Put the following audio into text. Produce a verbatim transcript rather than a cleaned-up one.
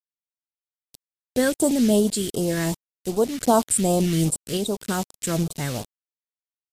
Built in the Meiji era, the wooden clock's name means eight o'clock drum tower.